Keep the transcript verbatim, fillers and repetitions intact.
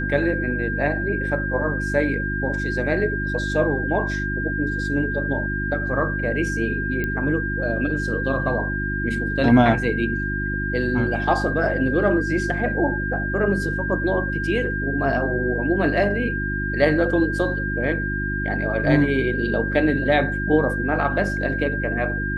اتكلم ان الاهلي خد قرار سيء في ماتش الزمالك، خسره ماتش وممكن يخسر منه ثلاث نقط. ده قرار كارثي يتحمله آه، مجلس الاداره طبعا، مش مختلف في حاجه تمام. زي دي. اللي مم. حصل بقى ان بيراميدز يستحقه، لا بيراميدز فقد نقط كتير، وما وعموما الاهلي الاهلي دلوقتي هو متصدر، فاهم؟ يعني هو مم. الاهلي لو كان اللعب في كوره في الملعب بس الاهلي كده كان هياخده.